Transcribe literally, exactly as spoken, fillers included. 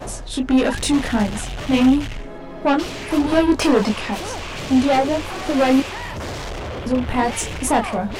should be of two kinds, namely, one for mere utility cats, and the other for regular pets, et cetera.